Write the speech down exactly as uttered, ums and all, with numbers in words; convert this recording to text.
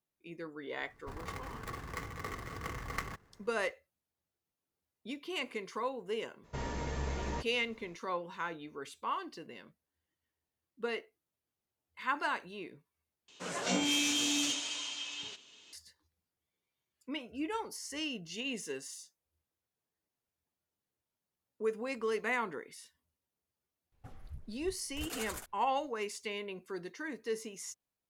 either react or respond. But you can't control them. You can control how you respond to them. But how about you? I mean, you don't see Jesus with wiggly boundaries. You see him always standing for the truth. Does he